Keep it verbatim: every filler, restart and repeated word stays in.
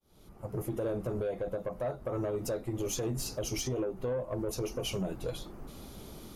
Aprofitarem també aquest apartat per analitzar quins ocells associa l'autor amb els seus personatges.